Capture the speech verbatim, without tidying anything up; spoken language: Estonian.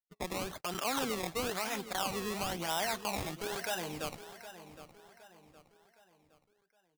on oluline töövahend päevajuhima ja ajaga on töökalender.